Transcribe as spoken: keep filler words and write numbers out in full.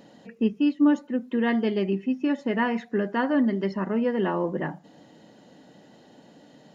El eclecticismo estructural del edificio será explotado en el desarrollo de la obra.